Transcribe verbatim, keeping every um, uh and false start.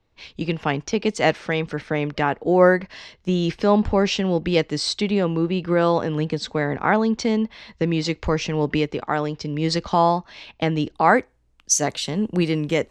You can find tickets at frame for frame dot org. The film portion will be at the Studio Movie Grill in Lincoln Square in Arlington. The music portion will be at the Arlington Music Hall. And the art section, we didn't get